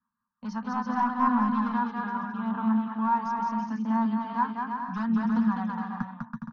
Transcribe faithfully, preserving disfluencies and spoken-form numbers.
Esate baterako Madrilera filologia erromanikoa espezializatzera egitea joan nintzen garaian.